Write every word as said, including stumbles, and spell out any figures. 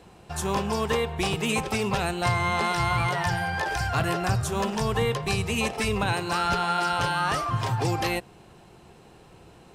চোমরে পিরিতি মালা আরে না চোমরে পিরিতি মালা ওরে